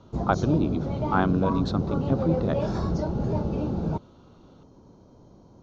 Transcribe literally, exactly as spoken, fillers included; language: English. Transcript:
I believe I am learning something every day.